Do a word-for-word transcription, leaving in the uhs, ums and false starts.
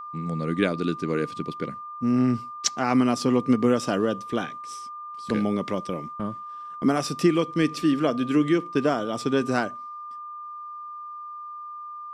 Mona, du grävde lite i vad det är för typ av spelare. Mm. Ja, men alltså låt mig börja så här. Red flags. Som okay. många pratar om. Ja. Ja, men alltså tillåt mig tvivla. Du drog ju upp det där. Alltså det här.